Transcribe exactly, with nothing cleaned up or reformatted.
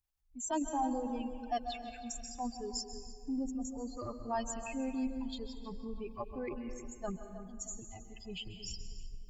Besides downloading apps from trusted sources, Windows must also apply security patches for both the operating system and system applications.